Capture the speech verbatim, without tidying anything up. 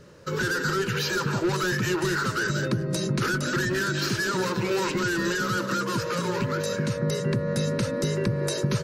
Перекрыть все входы и выходы. Предпринять все возможные меры предосторожности.